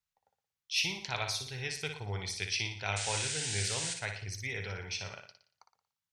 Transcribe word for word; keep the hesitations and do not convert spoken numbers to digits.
چین توسط حزب کمونیست چین در قالب نظام تک حزبی اداره می‌شود.